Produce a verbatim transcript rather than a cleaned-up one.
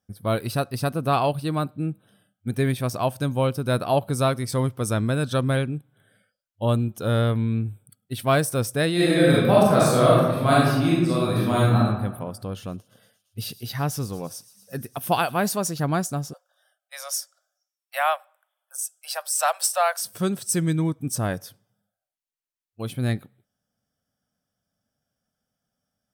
Weil ich, hat, ich hatte da auch jemanden, mit dem ich was aufnehmen wollte, der hat auch gesagt, ich soll mich bei seinem Manager melden. Und ähm, ich weiß, dass derjenige den Podcast hört, ich meine nicht ihn, sondern ich meine einen anderen Kämpfer aus Deutschland. Ich, ich hasse sowas. Vor allem, weißt du, was ich am meisten hasse? Dieses, ja, ich habe samstags fünfzehn Minuten Zeit, wo ich mir denke,